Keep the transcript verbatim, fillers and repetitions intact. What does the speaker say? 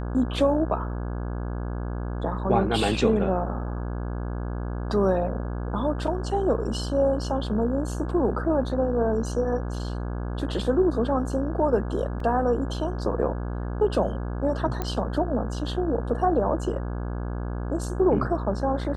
一周吧，然后哇，又那蛮久的。去了，对，然后中间有一些像什么因斯布鲁克之类的一些，就只是路途上经过的点，待了一天左右。那种，因为它太小众了，其实我不太了解。因斯布鲁克嗯。好像是